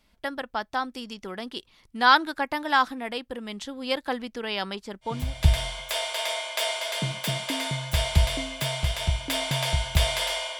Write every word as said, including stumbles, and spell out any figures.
September பத்தாம் தேதி தொடங்கி நான்கு கட்டங்களாக நடைபெறும் என்று உயர்கல்வித்துறை அமைச்சர் பொன்